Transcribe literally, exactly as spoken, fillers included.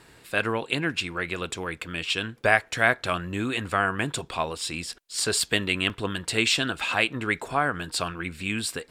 Federal Energy Regulatory Commission backtracked on new environmental policies, suspending implementation of heightened requirements on reviews that